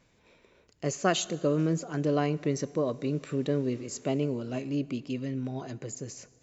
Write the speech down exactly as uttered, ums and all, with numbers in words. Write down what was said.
As such, the government's underlying principle of being prudent with its spending will likely be given more emphasis.